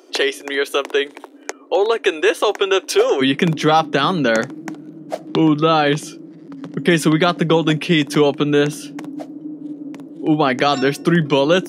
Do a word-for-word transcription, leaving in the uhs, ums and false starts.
chasing me or something. Oh, look, and this opened up too. You can drop down there. Oh, nice. Okay, so we got the golden key to open this. Oh my god, there's three bullets.